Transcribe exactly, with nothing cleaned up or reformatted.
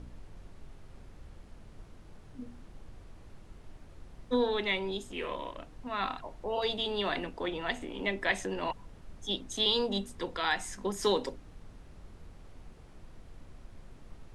そうなんですよ。まあ、思い出には残りますね。なんかその、ち遅延率とかすごそうと